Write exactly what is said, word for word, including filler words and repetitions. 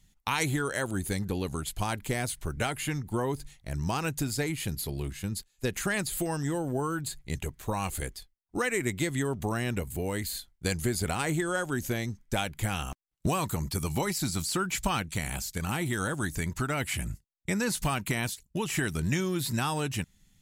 I Hear Everything delivers podcast production, growth, and monetization solutions that transform your words into profit. Ready to give your brand a voice? Then visit I hear everything dot com. Welcome to the Voices of Search podcast, an I Hear Everything production. In this podcast, we'll share the news, knowledge, and